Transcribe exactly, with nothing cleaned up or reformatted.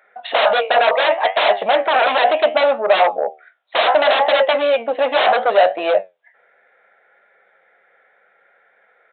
शादी करोगे अटैचमेंट तो हो जाती, कितना भी बुरा हो वो, साथ में रहते रहते भी एक दूसरे की आदत हो जाती है।